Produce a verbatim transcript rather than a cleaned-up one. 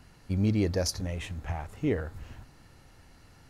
the media destination path here.